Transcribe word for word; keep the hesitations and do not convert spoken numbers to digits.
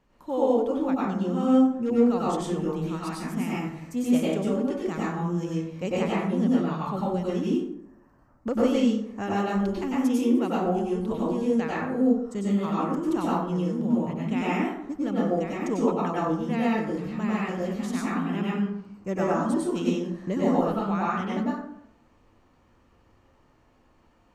Khô thu hoạch nhiều hơn, nhu cầu sử dụng thì họ sẵn sàng chia sẻ chung với tất cả mọi người, kể cả những người mà họ không quen biết. Bởi vì là một thức ăn chính và bổ dưỡng thổ dương tạo u, cho nên họ rất chú trọng những mùa đánh cá, nhất là mùa cá trù bắt đầu diễn ra từ tháng ba tới tháng sáu hàng năm. Do đó xuất hiện lễ hội văn hóa đánh bắt.